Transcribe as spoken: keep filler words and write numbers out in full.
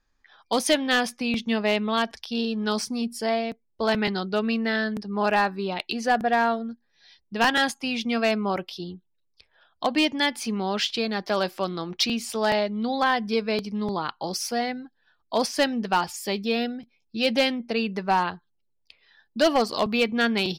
osemnásťtýždňové mlatky, nosnice, plemeno dominant, Moravia Iza-Brown, dvanásťtýždňové morky. Objednať si môžete na telefónnom čísle nula deväť nula osem osem dva sedem jeden tri dva. Dovoz objednanej